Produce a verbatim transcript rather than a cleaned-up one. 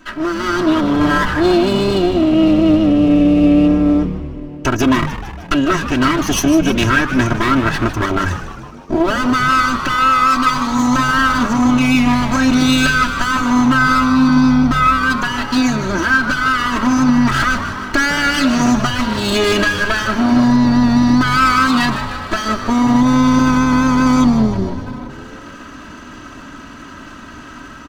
तर्जुमा, अल्लाह के नाम से शुरू जो निहायत मेहरबान रहमत वाला है। वमा कान अल्लाहु लियुज़िल्ला क़ौमन बअदा इज़ हदाहुम हत्ता युबय्यिना लहुम मा यत्तक़ून।